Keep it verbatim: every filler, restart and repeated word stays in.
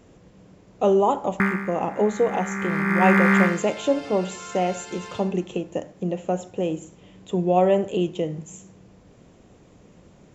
A lot of people are also asking why the transaction process is complicated in the first place to warrant agents.